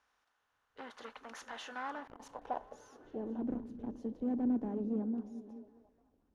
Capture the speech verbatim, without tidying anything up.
Utryckningspersonalen finns på plats. Jag vill ha brottsplatsutredarna där genast.